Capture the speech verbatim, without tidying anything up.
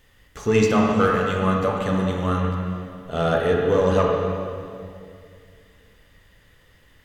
Please don't hurt anyone, don't kill anyone. Uh, it will help